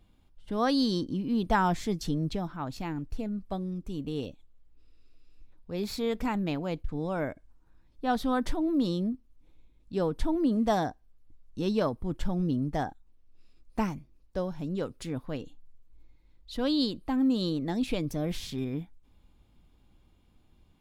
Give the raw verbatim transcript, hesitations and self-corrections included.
所以一遇到事情就好像天崩地裂。为师看每位徒儿，要说聪明，有聪明的，也有不聪明的，但都很有智慧。所以当你能选择时，